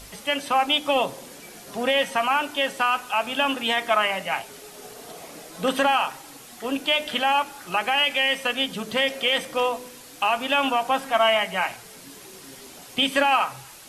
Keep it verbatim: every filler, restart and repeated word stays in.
Christian स्वामी को पूरे सम्मान के साथ अविलंब रिहा कराया जाए। दूसरा, उनके खिलाफ लगाए गए सभी झूठे केस को अविलंब वापस कराया जाए। तीसरा,